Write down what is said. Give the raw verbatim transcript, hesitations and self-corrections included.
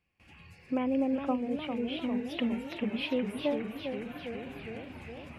Many, many congratulations to Mister Abhishek sir.